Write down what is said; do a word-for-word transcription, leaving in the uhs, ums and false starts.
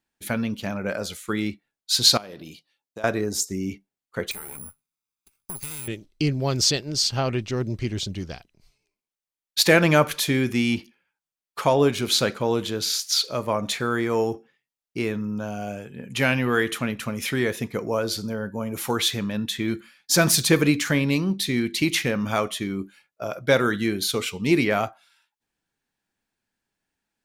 defending Canada as a free society. That is the criterion. In, in one sentence, how did Jordan Peterson do that? Standing up to the College of Psychologists of Ontario in uh, January twenty twenty-three, I think it was, and they're going to force him into sensitivity training to teach him how to uh, better use social media.